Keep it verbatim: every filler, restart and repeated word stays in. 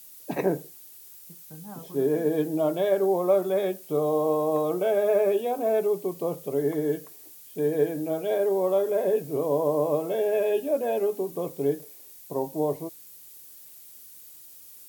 Sinna nerulla leitsole ja neru tutostrit. Sinna nerulla leitsole ja neru tutostrit. Prokuosu